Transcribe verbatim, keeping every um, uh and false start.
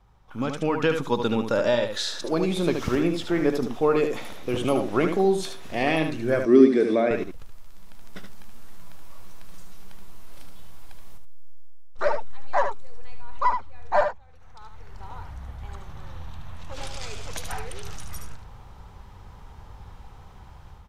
Much more difficult than with the X. When using a green screen, it's important there's no wrinkles and you have really good lighting.